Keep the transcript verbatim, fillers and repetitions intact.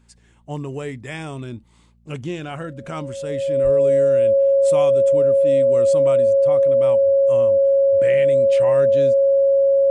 on the way down. And, again, I heard the conversation earlier and saw the Twitter feed where somebody's talking about um, banning charges.